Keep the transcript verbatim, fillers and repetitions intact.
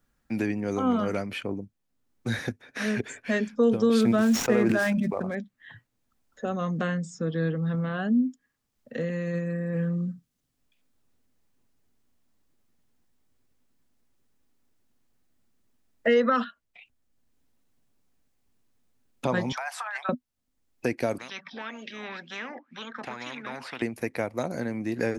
Ben de bilmiyordum, bunu Aa, öğrenmiş oldum. evet, handball Tamam, doğru. şimdi Ben şeyden sorabilirsin gittim. bana. Tamam, ben soruyorum hemen. Ee, eyvah. Ay, Tamam, çok ben sorayım pardon. tekrardan. Reklam girdi. Beni Tamam, kapatayım mı? ben sorayım tekrardan. Önemli değil. Evet.